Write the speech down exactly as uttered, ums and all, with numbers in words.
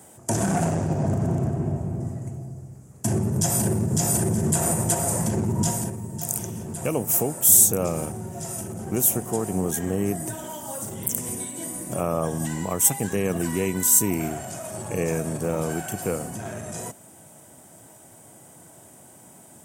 Hello folks, uh, this recording was made um, our second day on the Yangtze, and uh, we took a